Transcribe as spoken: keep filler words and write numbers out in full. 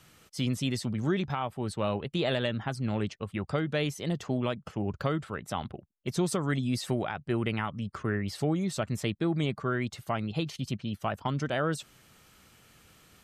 So you can see this will be really powerful as well if the L L M has knowledge of your code base in a tool like Claude Code, for example. It's also really useful at building out the queries for you. So I can say, build me a query to find the H T T P five hundred errors.